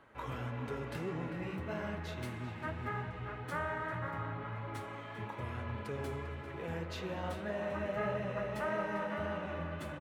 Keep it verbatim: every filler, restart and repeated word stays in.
Cuando tú mi baci, quanto piace a me.